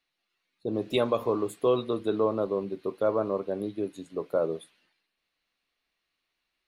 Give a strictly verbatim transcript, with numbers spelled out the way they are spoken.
se metían bajo los toldos de lona donde tocaban organillos dislocados.